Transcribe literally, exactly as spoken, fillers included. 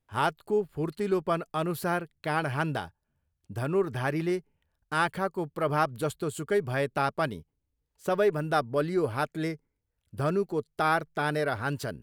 हातको फुर्तिलोपनअनुसार काँड हान्दा धनुर्धारीले आँखाको प्रभाव जस्तोसुकै भए तापनि सबैभन्दा बलियो हातले धनुको तार तानेर हान्छन्।